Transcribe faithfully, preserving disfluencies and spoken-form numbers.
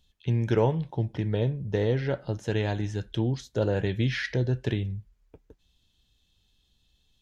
In grond cumpliment descha als realisaturs da la revista da Trin.